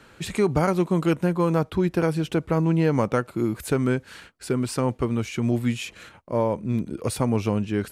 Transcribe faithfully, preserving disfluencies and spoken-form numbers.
Już takiego bardzo konkretnego na tu i teraz jeszcze planu nie ma, tak? Chcemy, chcemy z całą pewnością mówić o, o samorządzie,